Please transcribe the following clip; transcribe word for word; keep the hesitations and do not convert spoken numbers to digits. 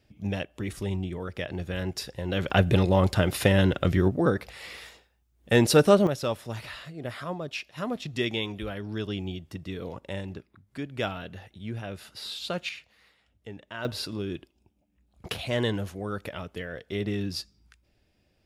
met briefly in New York at an event, and I've I've been a longtime fan of your work. And so I thought to myself, like, you know, how much how much digging do I really need to do? And good God, you have such an absolute canon of work out there. It is